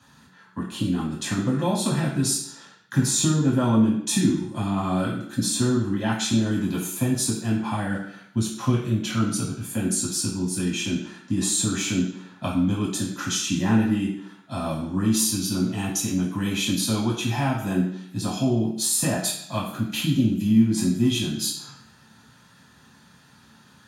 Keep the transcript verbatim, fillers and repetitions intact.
or keen on the term, but it also had this conservative element too. Uh, conservative, reactionary, the defense of empire was put in terms of a defense of civilization, the assertion of militant Christianity, uh, racism, anti-immigration. So what you have then is a whole set of competing views and visions.